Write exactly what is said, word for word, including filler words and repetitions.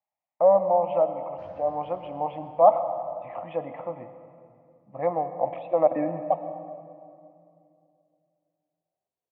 Immangeable, mais quand je dis immangeable, j'ai mangé une part, j'ai cru que j'allais crever. Vraiment. En plus, il en avait une part.